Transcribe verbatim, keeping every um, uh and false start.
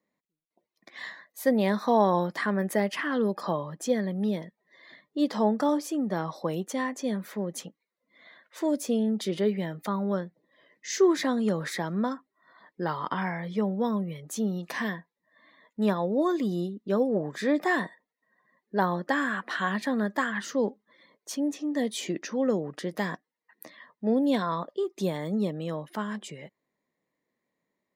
四年后，他们在岔路口见了面，一同高兴地回家见父亲。父亲指着远方问：“树上有什么？”老二用望远镜一看，鸟窝里有五只蛋。老大爬上了大树，轻轻地取出了五只蛋，母鸟一点也没有发觉。